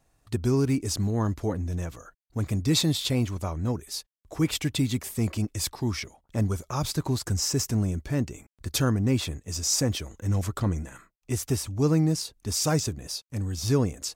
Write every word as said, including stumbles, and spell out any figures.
Stability is more important than ever. When conditions change without notice, quick strategic thinking is crucial. And with obstacles consistently impending, determination is essential in overcoming them. It's this willingness, decisiveness, and resilience